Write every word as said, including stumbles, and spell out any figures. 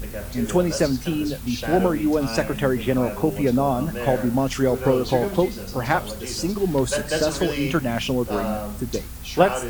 In twenty seventeen, the former U N Secretary General Kofi Annan called the Montreal Protocol, quote, perhaps the single most successful international agreement to date. Let's